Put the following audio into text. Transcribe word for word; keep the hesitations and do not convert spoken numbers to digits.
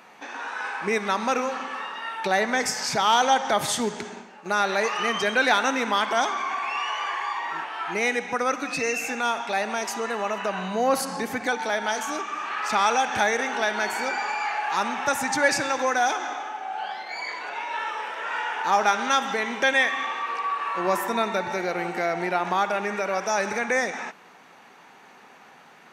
మీరు నమ్మరు, క్లైమాక్స్ చాలా టఫ్ షూట్. నా లైఫ్ నేను జనరల్లీ అనను ఈ మాట, నేను ఇప్పటివరకు చేసిన క్లైమాక్స్లోనే one of the most difficult climax, చాలా టైరింగ్ క్లైమాక్స్. అంత సిచ్యువేషన్లో కూడా ఆవిడ అన్న వెంటనే వస్తున్నాను తబిత గారు, ఇంకా మీరు ఆ మాట అనిన తర్వాత, ఎందుకంటే